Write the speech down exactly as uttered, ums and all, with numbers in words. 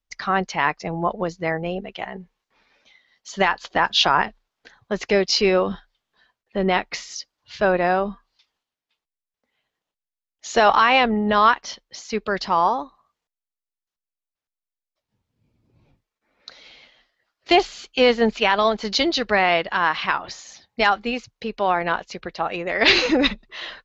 contact and what was their name again. So that's that shot. Let's go to the next photo. So I am not super tall. This is in Seattle. It's a gingerbread uh, house. Now, these people are not super tall either,